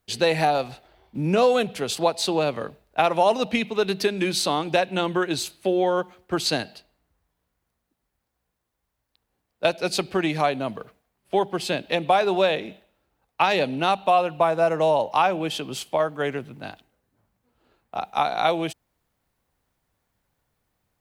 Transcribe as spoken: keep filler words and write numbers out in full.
They have no interest whatsoever. Out of all of the people that attend New Song, that number is four percent. That, that's a pretty high number, four percent. And by the way, I am not bothered by that at all. I wish it was far greater than that. I, I wish